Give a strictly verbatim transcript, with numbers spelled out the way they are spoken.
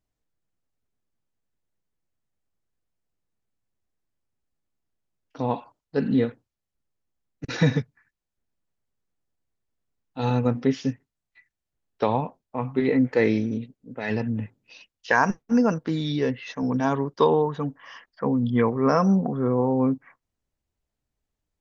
Có, rất nhiều. À, One Piece có One Piece anh cày vài lần này, chán với One Piece rồi. Xong rồi Naruto, xong xong rồi nhiều lắm. Ôi dồi ôi.